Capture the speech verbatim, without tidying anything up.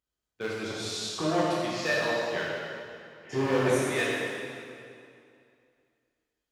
There's there's a score to be settled here. What do you think at the end?